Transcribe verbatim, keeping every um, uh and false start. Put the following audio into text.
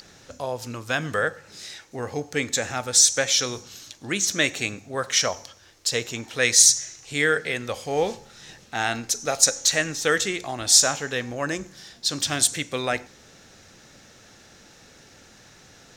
of November, we're hoping to have a special wreath-making workshop taking place here in the hall, and that's at ten thirty on a Saturday morning. Sometimes people like